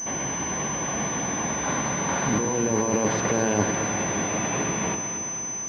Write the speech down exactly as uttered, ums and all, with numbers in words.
доля воровская.